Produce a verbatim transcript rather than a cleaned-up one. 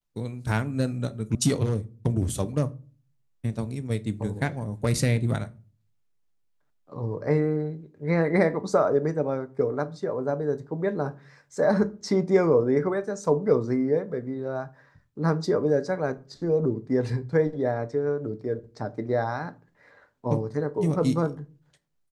tháng nên được một triệu thôi, không đủ sống đâu, nên tao nghĩ mày tìm đường khác hoặc quay xe đi bạn ạ. Ồ, ê, nghe nghe cũng sợ, thì bây giờ mà kiểu năm triệu ra bây giờ thì không biết là sẽ chi tiêu kiểu gì, không biết sẽ sống kiểu gì ấy, bởi vì là năm triệu bây giờ chắc là chưa đủ tiền thuê nhà, chưa đủ tiền trả tiền nhà. Ồ, thế là cũng Nhưng mà phân ý, vân.